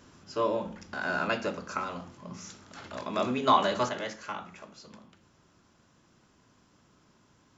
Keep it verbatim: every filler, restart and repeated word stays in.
so I like to have a car maybe not cause I realise car a bit troublesome